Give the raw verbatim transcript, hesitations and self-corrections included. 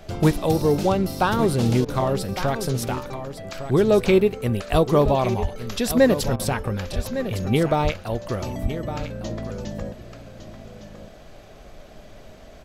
with over one thousand new cars and trucks in stock. We're located in the Elk Grove Auto Mall, just minutes from Sacramento, in nearby Elk Grove.